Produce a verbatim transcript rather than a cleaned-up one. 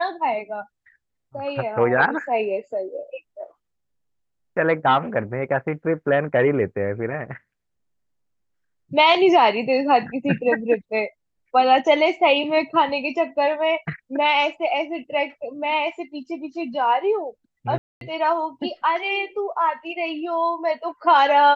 खाएगा। सही है तो भाई, यार सही है सही है एकदम। चल एक काम करते हैं, एक ऐसी ट्रिप प्लान कर ही लेते हैं फिर है। मैं नहीं जा रही तेरे साथ किसी ट्रिप ट्रिप पे। पता चले सही में खाने के चक्कर में मैं ऐसे ऐसे ट्रैक मैं ऐसे पीछे पीछे जा रही हूँ, और तेरा हो कि अरे तू आती रही हो, मैं तो खा रहा